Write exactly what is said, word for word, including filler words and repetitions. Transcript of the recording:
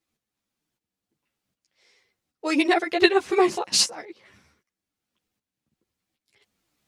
Well, you never get enough of my flesh, sorry.